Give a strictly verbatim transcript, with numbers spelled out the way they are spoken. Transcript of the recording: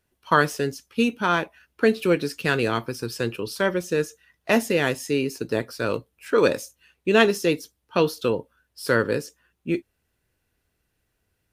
Parsons Peapod, Prince George's County Office of Central Services, S A I C, Sodexo, Truist, United States Postal Service, U